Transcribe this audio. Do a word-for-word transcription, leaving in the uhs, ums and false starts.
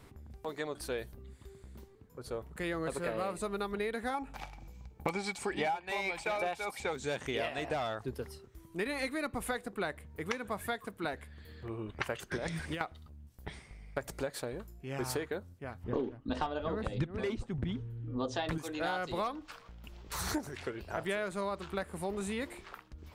Gewoon game mode C. Goed zo. Oké okay, jongens, uh, waar zullen we naar beneden gaan? Wat is het voor ja, nee, ik zou het ook zo zeggen, ja. Yeah. Nee, daar. Doet het. Nee, nee, ik weet een perfecte plek. Ik weet een perfecte plek. Oeh, perfecte plek? Ja. Perfecte plek, zei je? Ja. Weet je zeker? Ja. Oeh, dan gaan we er ook heen. The place to be. Wat zijn de coördinaten? Uh, Bram? Heb jij zo wat een plek gevonden, zie ik?